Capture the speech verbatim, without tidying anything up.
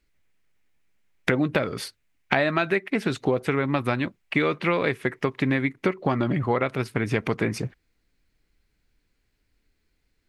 Pregunta dos. Además de que su squad absorbe más daño, ¿qué otro efecto obtiene Víctor cuando mejora transferencia de potencia?